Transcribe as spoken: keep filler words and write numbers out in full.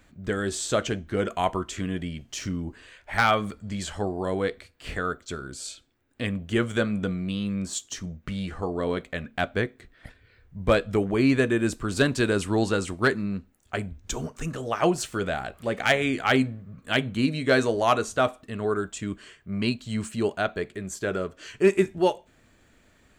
there is such a good opportunity to have these heroic characters and give them the means to be heroic and epic. But the way that it is presented as rules as written, I don't think allows for that. Like, I I I gave you guys a lot of stuff in order to make you feel epic instead of... It, it, well,